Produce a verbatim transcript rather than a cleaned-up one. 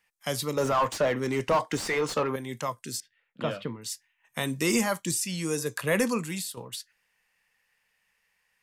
as well as outside when you talk to sales or when you talk to customers. Yeah. And they have to see you as a credible resource.